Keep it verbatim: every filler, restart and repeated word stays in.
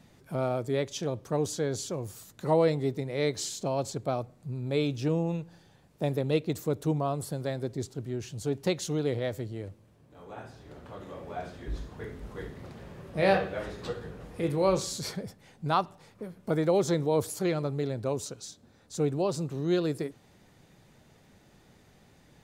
Uh, the actual process of growing it in eggs starts about May, June. Then they make it for two months, and then the distribution. So it takes really half a year. Now, last year, I'm talking about last year's quick, quick. Yeah, that was quicker. It was not, but it also involved three hundred million doses. So it wasn't really the.